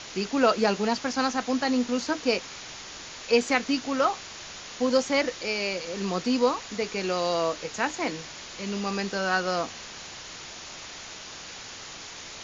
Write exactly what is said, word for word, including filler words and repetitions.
artículo. Y algunas personas apuntan incluso que ese artículo pudo ser eh, el motivo de que lo echasen en un momento dado